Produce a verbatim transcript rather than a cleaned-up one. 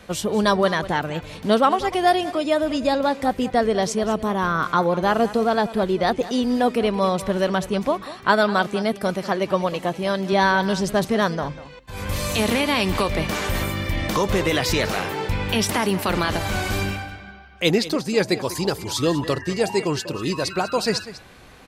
Una buena tarde. Nos vamos a quedar en Collado Villalba, capital de la Sierra, para abordar toda la actualidad y no queremos perder más tiempo. Adam Martínez, concejal de comunicación, ya nos está esperando. Herrera en COPE. COPE de la Sierra. Estar informado. En estos días de cocina fusión, tortillas deconstruidas, platos... Est-